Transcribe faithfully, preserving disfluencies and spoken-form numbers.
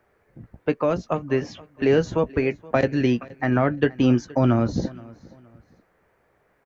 Because of this, players were paid by the league and not the team's owners.